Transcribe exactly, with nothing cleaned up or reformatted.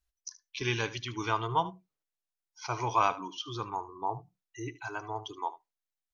Quel est l'avis du Gouvernement ? Favorable au sous-amendement et à l'amendement.